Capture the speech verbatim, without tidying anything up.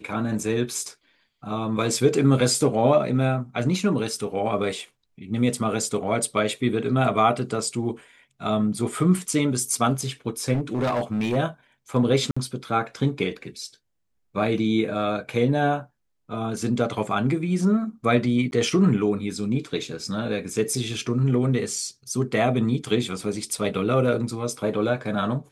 Amerikanern selbst, ähm, weil es wird im Restaurant immer, also nicht nur im Restaurant, aber ich, ich nehme jetzt mal Restaurant als Beispiel, wird immer erwartet, dass du ähm, so fünfzehn bis zwanzig Prozent oder auch mehr vom Rechnungsbetrag Trinkgeld gibst. Weil die äh, Kellner äh, sind darauf angewiesen, weil die, der Stundenlohn hier so niedrig ist. Ne? Der gesetzliche Stundenlohn, der ist so derbe niedrig, was weiß ich, zwei Dollar oder irgend sowas, drei Dollar, keine Ahnung.